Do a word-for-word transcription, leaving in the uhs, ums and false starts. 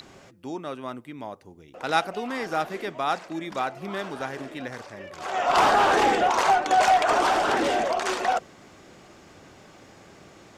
दो नौजवानों की मौत हो गई। हलाकतों में इजाफे के बाद पूरी वादी में मुजाहिरों की लहर फैल गई।